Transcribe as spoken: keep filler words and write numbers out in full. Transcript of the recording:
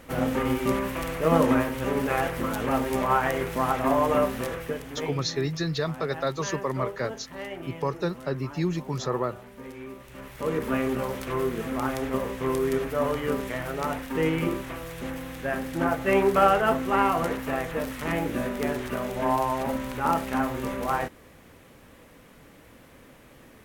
Es comercialitzen ja empaquetats als supermercats i porten additius i conservants. That's nothing but a flour sack that hangs against the wall. Now count the white.